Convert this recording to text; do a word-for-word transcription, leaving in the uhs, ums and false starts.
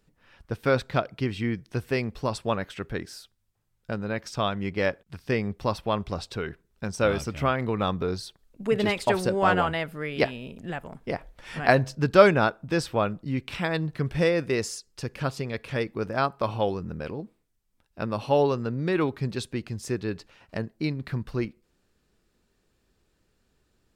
The first cut gives you the thing plus one extra piece. And the next time you get the thing plus one plus two. And so oh, it's okay. the triangle numbers. With an extra one, one on every yeah. level. Yeah. Right. And the donut, this one, you can compare this to cutting a cake without the hole in the middle. And the hole in the middle can just be considered an incomplete